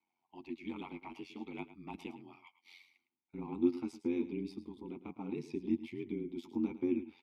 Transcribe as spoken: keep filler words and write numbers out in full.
en déduire la répartition de la matière noire. Alors un autre aspect de l'émission dont on n'a pas parlé, c'est l'étude de ce qu'on appelle